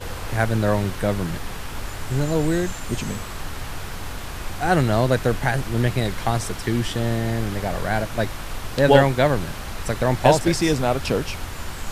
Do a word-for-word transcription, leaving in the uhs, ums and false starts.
having their own government. Isn't that a little weird? What you mean? I don't know. Like they're pass they're making a constitution and they got a ratify. Like they have well, their own government. It's like their own politics. S B C is not a church.